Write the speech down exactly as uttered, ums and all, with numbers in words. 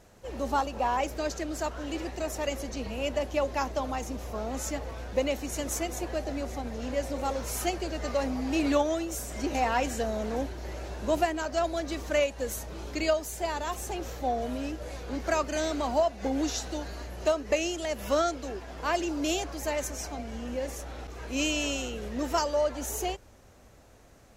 Do Vale Gás, nós temos a política de transferência de renda, que é o cartão Mais Infância, beneficiando cento e cinquenta mil famílias, no valor de cento e oitenta e dois milhões de reais ano. Governador Elmano de Freitas criou o Ceará Sem Fome, um programa robusto, também levando alimentos a essas famílias, e no valor de cem